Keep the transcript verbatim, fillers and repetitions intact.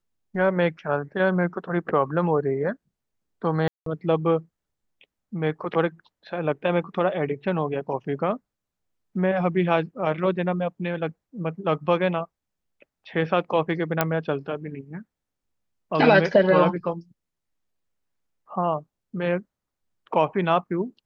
यार मेरे ख्याल से यार मेरे को थोड़ी प्रॉब्लम हो रही है। तो मैं मतलब मेरे को थोड़े सा लगता है, मेरे को थोड़ा एडिक्शन हो गया कॉफ़ी का। मैं अभी हर हर रोज है ना, मैं अपने लग, मतलब लगभग है ना छः सात कॉफ़ी के बिना मेरा चलता भी नहीं है। क्या अगर बात मैं कर रहे थोड़ा हो? भी कम, हाँ, मैं कॉफ़ी ना पीऊँ